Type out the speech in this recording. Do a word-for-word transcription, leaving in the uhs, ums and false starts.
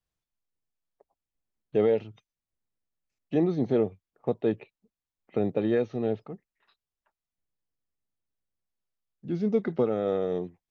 Y a ver, siendo sincero, hot take, ¿rentarías una escort? Yo siento que para